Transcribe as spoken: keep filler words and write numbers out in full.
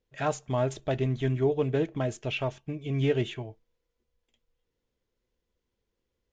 Erstmals bei den Junioren-Weltmeisterschaften in Jericho.